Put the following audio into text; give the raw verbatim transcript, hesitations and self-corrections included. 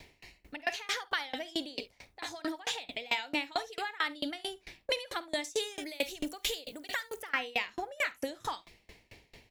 มันก็แค่เข้าไปแล้วก็อีดิทแต่คนเขาก็เห็นไปแล้วไงเขาก็คิดว่าร้านนี้ไม่ไม่มีความมืออาชีพเลยพิมพ์ก็ผิดดูไม่ตั้งใจอ่ะเขาไม่อยากซื้อของ